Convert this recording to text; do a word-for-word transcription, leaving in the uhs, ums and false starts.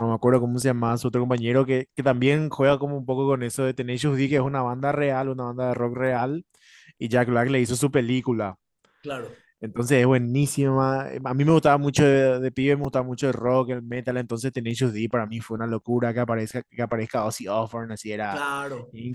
no me acuerdo cómo se llamaba su otro compañero, que, que también juega como un poco con eso de Tenacious D, que es una banda real, una banda de rock real, y Jack Black le hizo su película. Claro. Entonces es buenísima. A mí me gustaba mucho de, de pibe, me gustaba mucho el rock, el metal, entonces Tenacious D para mí fue una locura que aparezca, que aparezca Ozzy Osbourne, así era Claro.